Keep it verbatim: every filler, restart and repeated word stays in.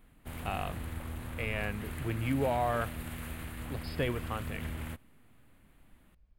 Um, and when you are, let's stay with hunting.